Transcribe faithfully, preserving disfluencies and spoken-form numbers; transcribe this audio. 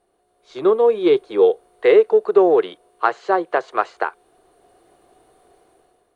篠ノ井駅を定刻通り発車いたしました。